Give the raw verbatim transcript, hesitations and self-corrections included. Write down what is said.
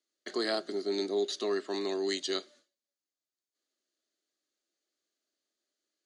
Exactly happens in an old story from Norwegia.